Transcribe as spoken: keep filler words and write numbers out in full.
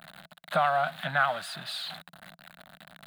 thorough analysis.